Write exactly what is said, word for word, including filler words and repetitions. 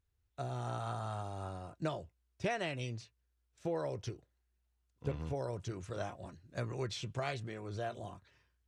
Uh, no, ten innings, four oh two. Took mm-hmm. four oh two for that one, which surprised me it was that long.